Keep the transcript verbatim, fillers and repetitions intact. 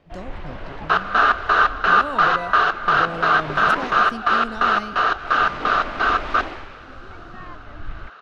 Don't know, do we? No, but, uh, but um, that's why I think you and I